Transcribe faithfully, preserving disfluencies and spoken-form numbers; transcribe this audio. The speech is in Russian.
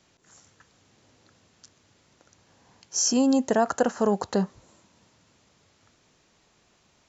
синий трактор фрукты